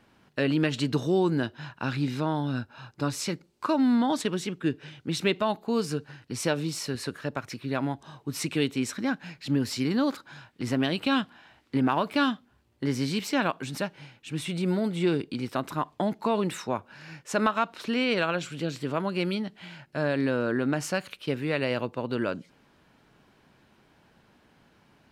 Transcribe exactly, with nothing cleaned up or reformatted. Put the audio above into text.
euh, l'image des drones arrivant euh, dans le ciel. Comment c'est possible que... Mais je ne mets pas en cause les services secrets particulièrement ou de sécurité israéliens. Je mets aussi les nôtres, les Américains, les Marocains, les Égyptiens. Alors, je, ne sais, je me suis dit, mon Dieu, il est en train, encore une fois... Ça m'a rappelé, alors là, je veux dire, j'étais vraiment gamine, euh, le, le massacre qu'il y a eu à l'aéroport de Lod.